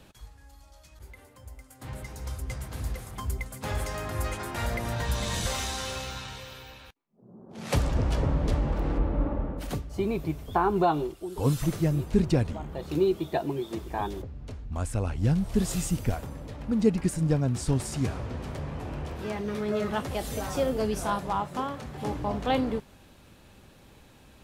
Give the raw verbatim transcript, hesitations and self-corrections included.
Sini ditambang. Konflik yang terjadi. Sini tidak mengizinkan. Masalah yang tersisihkan menjadi kesenjangan sosial. Ya namanya rakyat kecil gak bisa apa-apa, mau komplain juga.